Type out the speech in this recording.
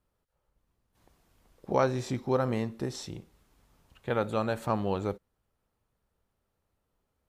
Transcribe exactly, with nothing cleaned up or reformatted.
Quasi sicuramente sì, perché la zona è famosa.